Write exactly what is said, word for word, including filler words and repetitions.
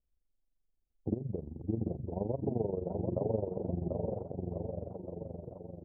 جدا جدا. هو برضه يعني لو